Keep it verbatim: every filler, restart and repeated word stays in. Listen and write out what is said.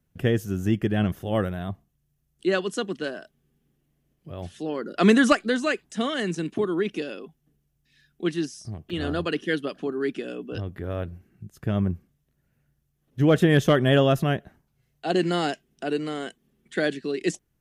cases of Zika down in Florida now. Yeah, what's up with that? Well, Florida. I mean, there's like there's like tons in Puerto Rico, which is oh, you know nobody cares about Puerto Rico, but oh god, it's coming. Did you watch any of Sharknado last night? I did not. I did not. Tragically, it's